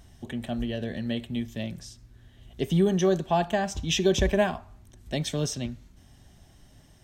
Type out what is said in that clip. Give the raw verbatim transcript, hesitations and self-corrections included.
can come together and make new things. If you enjoyed the podcast, you should go check it out. Thanks for listening.